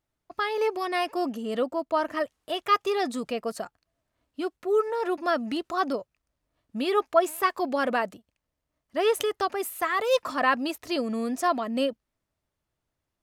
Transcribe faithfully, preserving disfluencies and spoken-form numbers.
तपाईँले बनाएको घेरोको पर्खाल एकातिर झुकेको छ, यो पूर्ण रूपमा विपद हो, मेरो पैसाको बर्बादी, र यसले तपाईँ साह्रै खराब मिस्त्री हुनुहुन्छ भन्ने